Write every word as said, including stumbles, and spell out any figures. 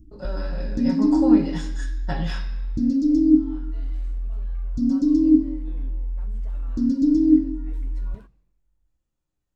呃，也会酷一点，反正。